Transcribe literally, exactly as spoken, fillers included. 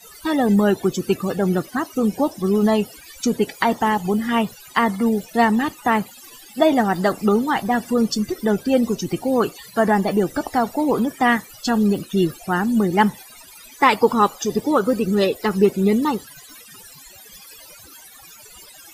Theo lời mời của Chủ tịch Hội đồng lập pháp Vương quốc Brunei, Chủ tịch i pê a bốn mươi hai Abdul Rahmat Tai. Đây là hoạt động đối ngoại đa phương chính thức đầu tiên của Chủ tịch Quốc hội và đoàn đại biểu cấp cao Quốc hội nước ta trong nhiệm kỳ khóa mười lăm. Tại cuộc họp, Chủ tịch Quốc hội Vương Đình Huệ đặc biệt nhấn mạnh